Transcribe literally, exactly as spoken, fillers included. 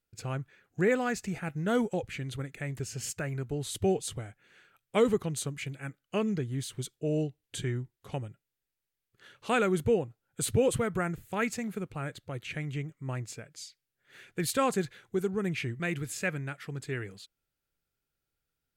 the time, realised he had no options when it came to sustainable sportswear. Overconsumption and underuse was all too common. Hilo was born, a sportswear brand fighting for the planet by changing mindsets. They've started with a running shoe made with seven natural materials.